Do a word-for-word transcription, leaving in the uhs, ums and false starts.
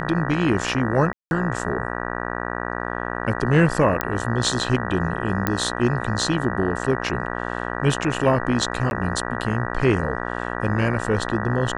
Higdon be if she weren't turned for? At the mere thought of Missus Higdon in this inconceivable affliction, Mistress Loppy's countenance became pale, and manifested the most